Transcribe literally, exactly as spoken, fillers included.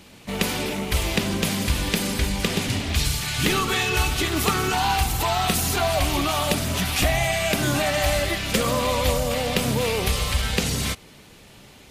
You've been looking for love for so long, you can't let it go.